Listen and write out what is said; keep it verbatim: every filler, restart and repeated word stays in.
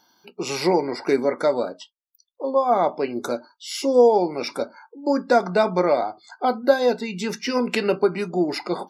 с женушкой ворковать. Лапонька, солнышко, будь так добра, отдай этой девчонке на побегушках